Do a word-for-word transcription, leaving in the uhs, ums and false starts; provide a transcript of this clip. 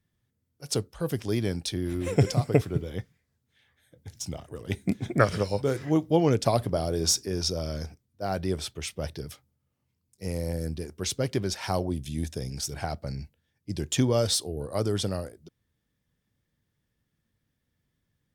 That's a perfect lead into the topic for today. It's not really. Not at all. But what we want to talk about is, is uh, the idea of perspective. And perspective is how we view things that happen either to us or others in our